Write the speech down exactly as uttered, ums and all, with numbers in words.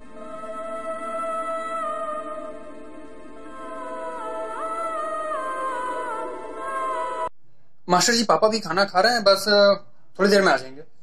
Master जी पापा भी खाना खा रहे हैं, बस थोड़ी देर में आ जाएंगे।